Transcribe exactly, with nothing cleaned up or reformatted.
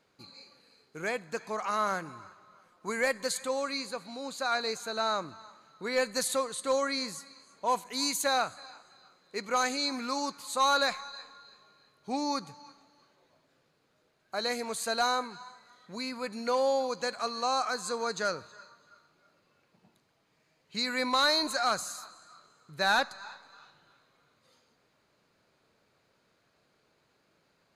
read the Quran. We read the stories of Musa alayhi salam. We read the so stories of Isa, Ibrahim, Lut, Saleh, Hud alayhimus salam. We would know that Allah Azza wa Jal, He reminds us that